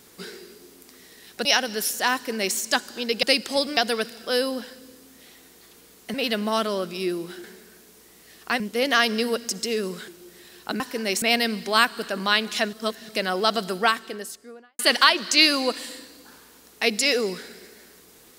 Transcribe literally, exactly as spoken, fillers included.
But they out of the sack and they stuck me together. They pulled me together with glue and made a model of you. And then I knew what to do. A and they man in black with a mind chemical and a love of the rack and the screw. And I said, I do, I do.